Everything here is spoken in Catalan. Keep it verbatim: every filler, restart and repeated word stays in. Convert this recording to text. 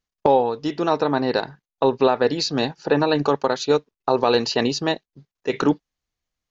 O, dit d'una altra manera, el blaverisme frena la incorporació al valencianisme de Krupp.